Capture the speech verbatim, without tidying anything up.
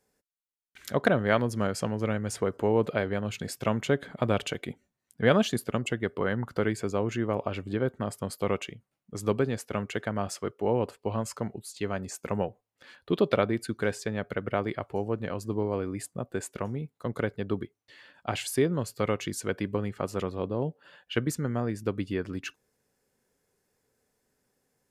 Okrem Vianoc majú samozrejme svoj pôvod aj vianočný stromček a darčeky. Vianočný stromček je pojem, ktorý sa zaužíval až v devätnástom storočí. Zdobenie stromčeka má svoj pôvod v pohanskom uctievaní stromov. Túto tradíciu kresťania prebrali a pôvodne ozdobovali listnaté stromy, konkrétne duby. Až v siedmom storočí svätý Bonifác rozhodol, že by sme mali zdobiť jedličku.